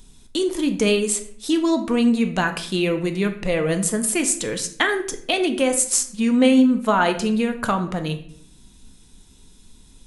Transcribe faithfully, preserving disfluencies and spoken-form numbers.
In three days, he will bring you back here with your parents and sisters and any guests you may invite in your company.